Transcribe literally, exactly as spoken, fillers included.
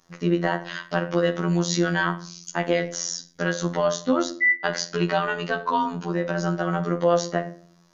activitat per poder promocionar aquests pressupostos, explicar una mica com poder presentar una proposta